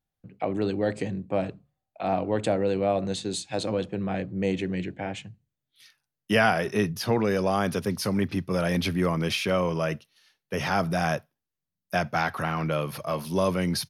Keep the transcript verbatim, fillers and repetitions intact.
I would really work in, but uh, worked out really well. And this is has always been my major, major passion. Yeah, it totally aligns. I think so many people that I interview on this show, like they have that that background of of loving